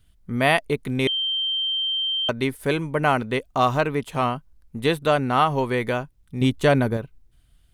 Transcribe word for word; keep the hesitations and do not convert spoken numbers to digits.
ਮੈਂ ਇੱਕ ਨਿਰਾਸ਼ਾਵਾਦੀ ਫਿਲਮ ਬਣਾਣ ਦੇ ਆਹਰ ਵਿੱਚ ਹਾਂ ਜਿਸ ਦਾ ਨਾਂ ਹੋਵੇਗਾ ਨੀਚਾ ਨਗਰ.